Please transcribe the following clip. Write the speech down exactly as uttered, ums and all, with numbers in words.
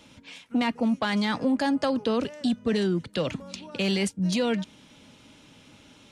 Me acompaña un cantautor y productor. Él es Giorgio